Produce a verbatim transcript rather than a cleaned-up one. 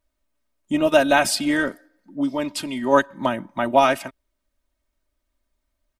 You know that last year we went to New York, my, my wife and